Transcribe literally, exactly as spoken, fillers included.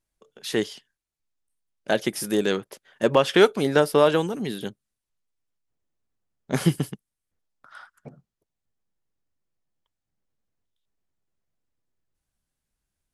Şey, erkeksiz değil, evet. E başka yok mu? İlla sadece onları mı izliyorsun?